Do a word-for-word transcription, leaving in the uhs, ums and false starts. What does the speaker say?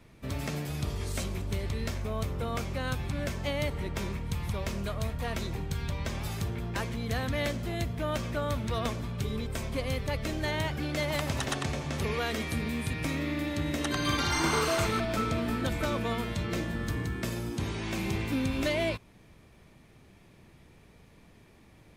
してることが増えてくその度諦めることを身につけたくないね永遠に続く自分のそばに運命